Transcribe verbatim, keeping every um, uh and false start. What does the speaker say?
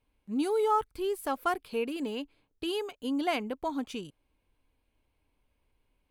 ન્યૂયોર્કથી સફર ખેડીને team England પહોંચી.